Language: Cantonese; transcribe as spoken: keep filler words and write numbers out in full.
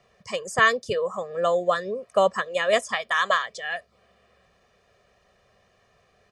坪山橋紅路搵個朋友一齊打麻雀